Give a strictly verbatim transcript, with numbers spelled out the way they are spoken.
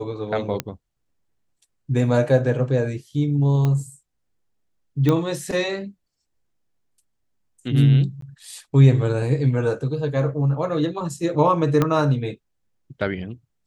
supongo. Tampoco. De marcas de ropa ya dijimos. Yo me sé. mm, Ujú, Uy, en verdad, en verdad, tengo que sacar una. Bueno, ya hemos sido- vamos a meter una de anime. está bien.